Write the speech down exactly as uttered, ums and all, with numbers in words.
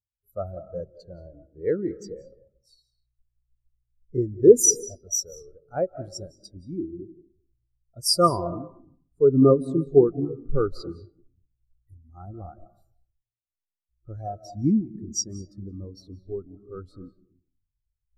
Five Bedtime Fairy Tales. In this episode, I present to you a song for the most important person in my life. Perhaps you can sing it to the most important person